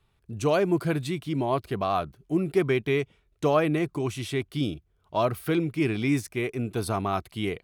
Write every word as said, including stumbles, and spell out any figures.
جوئے مکھرجی کی موت کے بعد ان کے بیٹے ٹوئے نے کوششیں کیں اور فلم کی ریلیز کے انتظامات کیے۔